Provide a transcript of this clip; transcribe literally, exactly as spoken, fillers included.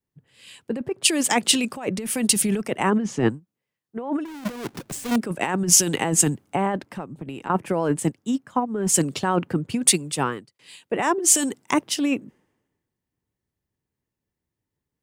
But the picture is actually quite different if you look at Amazon. Normally, you don't think of Amazon as an ad company. After all, it's an e-commerce and cloud computing giant. But Amazon actually